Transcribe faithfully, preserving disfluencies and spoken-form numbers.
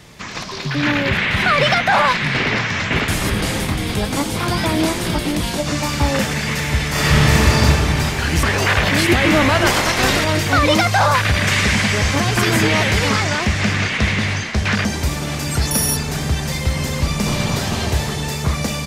ありがとう。よかったら弾薬補充してください。機体はまだありがとう。回収しよう。意味ないわ。